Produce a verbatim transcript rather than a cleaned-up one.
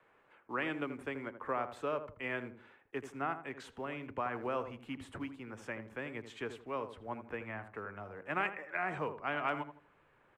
random thing that crops up, and it's not explained by, well, he keeps tweaking the same thing. It's just, well, it's one thing after another. And I, and I hope, I, I'm